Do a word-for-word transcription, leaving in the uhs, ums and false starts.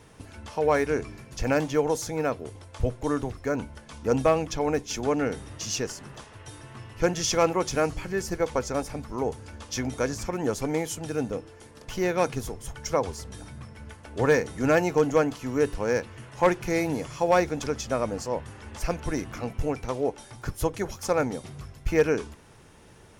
하와이를 재난지역으로 승인하고 복구를 돕기 위한 연방 차원의 지원을 지시했습니다. 현지 시간으로 지난 팔 일 새벽 발생한 산불로 지금까지 서른여섯 명이 숨지는 등 피해가 계속 속출하고 있습니다. 올해 유난히 건조한 기후에 더해 허리케인이 하와이 근처를 지나가면서 산불이 강풍을 타고 급속히 확산하며 피해를